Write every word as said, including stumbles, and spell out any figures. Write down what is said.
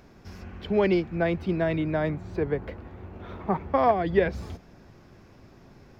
twenty nineteen ninety-nine Civic. Haha, yes.